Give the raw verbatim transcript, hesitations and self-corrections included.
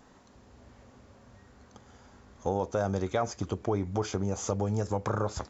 о ты американский тупой и больше меня с собой нет вопросов